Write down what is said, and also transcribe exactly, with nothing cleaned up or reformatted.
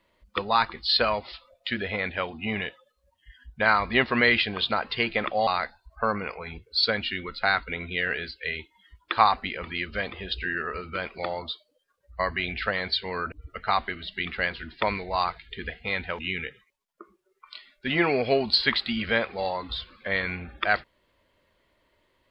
the lock itself to the handheld unit. Now, the information is not taken off permanently. Essentially, what's happening here is a copy of the event history or event logs are being transferred. A copy of it is being transferred from the lock to the handheld unit. The unit will hold sixty event logs, and after